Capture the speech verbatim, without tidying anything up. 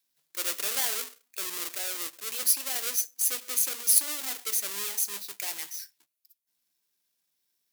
Por otro lado, el mercado de curiosidades se especializó en artesanías mexicanas.